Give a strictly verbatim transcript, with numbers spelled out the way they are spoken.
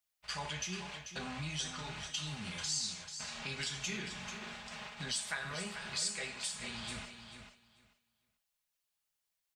prodigy and musical genius. He was a Jew whose family escaped the